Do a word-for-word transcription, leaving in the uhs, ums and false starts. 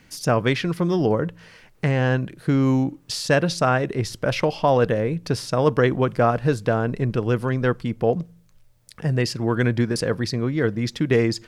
salvation from the Lord, and who set aside a special holiday to celebrate what God has done in delivering their people. And they said, we're going to do this every single year. These two days